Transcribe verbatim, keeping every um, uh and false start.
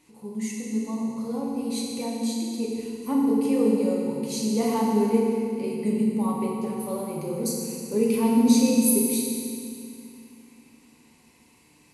Konuştuk ve bana o kadar değişik gelmişti ki hem okey oynuyorum o kişiyle hem böyle e, günlük muhabbetler falan ediyoruz. Böyle kendimi şey hissetmiştim.